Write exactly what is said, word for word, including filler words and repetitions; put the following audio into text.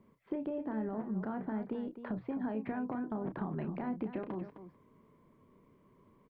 司機大佬唔該快啲，頭先喺將軍澳唐明街跌咗部